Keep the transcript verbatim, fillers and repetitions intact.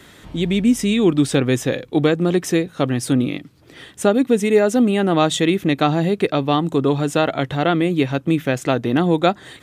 ये BBC Urdu service है। उबैद मलिक से खबरें सुनिए। साबिक वज़ीर आज़म मियां नवाज शरीफ ने कहा है कि अवाम को दो हज़ार अठारह में यह हतमी फ़ैसला देना होगा